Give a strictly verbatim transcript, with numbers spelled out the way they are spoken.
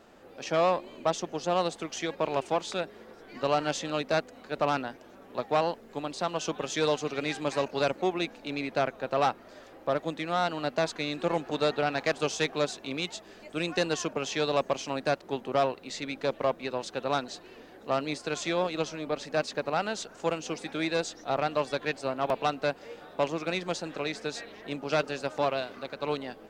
Això va suposar la destrucció per la força de la nacionalitat catalana, la qual començà amb la supressió dels organismes del poder públic i militar català, per a continuar en una tasca ininterrompuda durant aquests dos segles i mig d'un intent de supressió de la personalitat cultural i cívica pròpia dels catalans. L'administració i les universitats catalanes foren substituïdes arran dels decrets de la nova planta pels organismes centralistes imposats des de fora de Catalunya.